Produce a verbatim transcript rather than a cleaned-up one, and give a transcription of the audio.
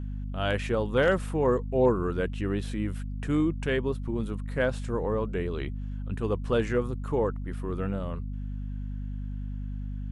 I shall therefore order that you receive two tablespoons of castor oil daily, until the pleasure of the court be further known.